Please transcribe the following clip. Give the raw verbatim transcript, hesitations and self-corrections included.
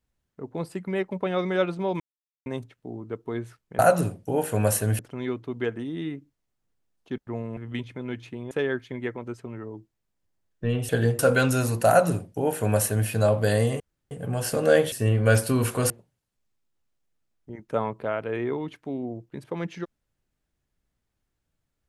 Eu consigo meio acompanhar os melhores momentos, né? Tipo, depois Nada, pô, foi uma semifinal. entro no YouTube ali, tiro uns vinte minutinhos, certinho o que aconteceu no jogo. Ali. Sabendo o resultado, pô, foi uma semifinal bem emocionante, sim. Mas tu ficou. Então, cara, eu, tipo, principalmente